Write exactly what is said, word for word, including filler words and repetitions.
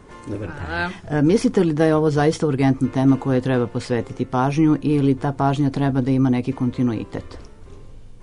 Dobar dan. E, mislite li da je ovo zaista urgentna tema koja treba posvetiti pažnju ili ta pažnja treba da ima neki kontinuitet?